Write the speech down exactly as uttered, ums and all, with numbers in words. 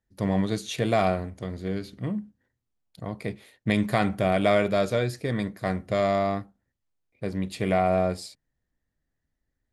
Tomamos es chelada, entonces, mm, ok, me encanta, la verdad, ¿sabes qué? Me encanta las micheladas.